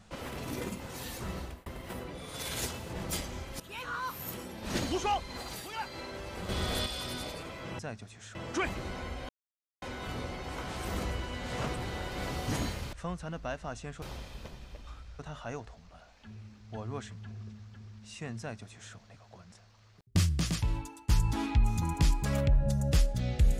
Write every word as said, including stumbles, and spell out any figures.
无双，回来！再就去射，追！方才那白发仙说，说他还有同伴。我若是你，现在就去守那个关子。